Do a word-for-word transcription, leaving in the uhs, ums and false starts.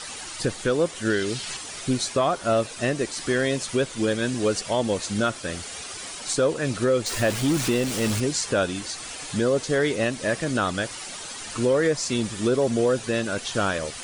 To Philip Drew, whose thought of and experience with women was almost nothing, so engrossed had he been in his studies, military and economic, Gloria seemed little more than a child.